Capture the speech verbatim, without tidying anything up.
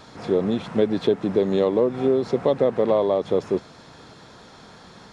Medici epidemiologi se poate apela la această